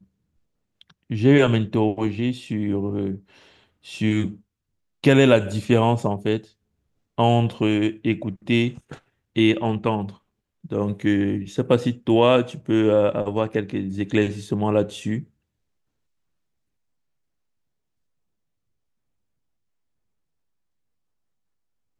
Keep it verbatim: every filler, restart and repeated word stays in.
J'ai eu à m'interroger sur, euh, sur quelle est la différence en fait entre écouter et entendre. Donc, euh, je ne sais pas si toi, tu peux euh, avoir quelques éclaircissements là-dessus.